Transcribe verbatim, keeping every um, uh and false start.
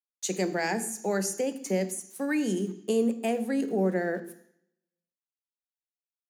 chicken breasts, or steak tips free in every order.